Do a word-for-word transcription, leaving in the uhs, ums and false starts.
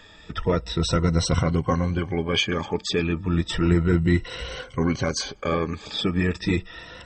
თქვათ საგადასახადო კანონმდებლობაში ახორციელებული ცვლილებები, რომლითაც ზოგიერთი